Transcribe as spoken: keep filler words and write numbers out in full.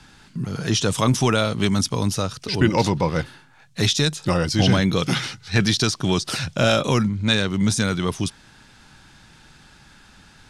Echt der Frankfurter, wie man es bei uns sagt. Ich bin Offenbacher. Echt jetzt? Ja, ja, sicher. Oh mein Gott, hätte ich das gewusst. Äh, und naja, wir müssen ja nicht über Fußball.